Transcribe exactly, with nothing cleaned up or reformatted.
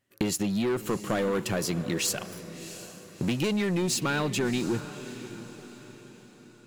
is the year for prioritizing yourself. Begin your new smile journey with